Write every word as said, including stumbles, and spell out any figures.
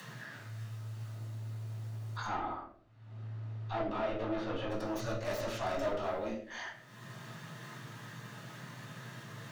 हाँ, अब भाई तुम्हें सोचोगे तुम उसका कैसे फायदा उठाओगे।